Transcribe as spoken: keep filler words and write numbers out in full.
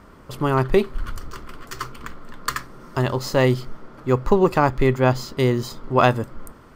What's my I P? And it'll say your public I P address is whatever.